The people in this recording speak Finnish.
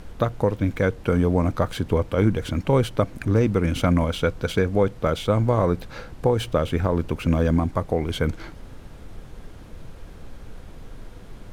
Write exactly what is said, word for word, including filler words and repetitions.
ottaa kortin käyttöön jo vuonna kaksituhattayhdeksäntoista Labourin sanoessa, että se voittaessaan vaalit poistaisi hallituksen ajaman pakollisen